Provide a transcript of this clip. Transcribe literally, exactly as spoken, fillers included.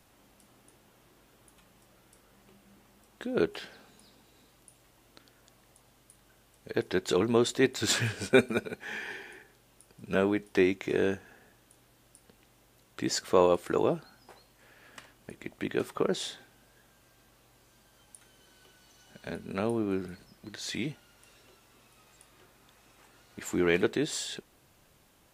Good. Yeah, that's almost it. Now we take a disc for our flower. Make it bigger, of course. And now we will we'll see if we render this.